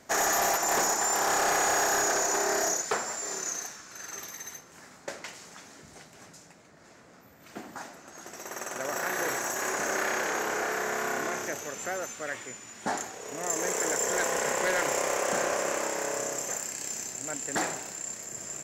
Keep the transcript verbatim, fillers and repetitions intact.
Forzadas para que nuevamente las clases se puedan mantener.